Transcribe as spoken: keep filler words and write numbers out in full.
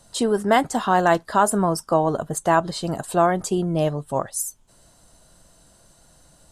She was meant to highlight Cosimo's goal of establishing a Florentine naval force.